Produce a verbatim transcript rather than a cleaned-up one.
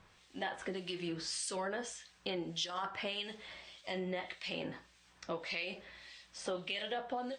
That's gonna give you soreness in jaw pain and neck pain, okay? So get it up on the